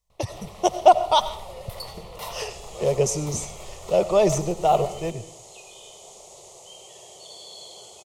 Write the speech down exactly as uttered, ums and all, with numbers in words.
يا جاسوس، لا كويس ان انت عرفتني.